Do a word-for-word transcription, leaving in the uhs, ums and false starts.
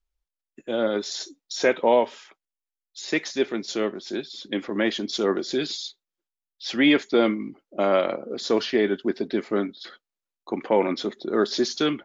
uh, set off six different services, information services, three of them uh, associated with the different components of the Earth system,